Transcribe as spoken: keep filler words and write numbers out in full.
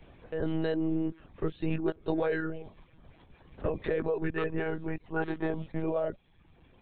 and then proceed with the wiring. Okay, what we did here is we slid it into our